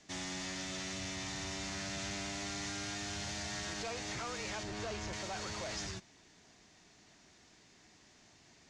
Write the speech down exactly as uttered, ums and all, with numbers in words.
We don't currently have the data for that request.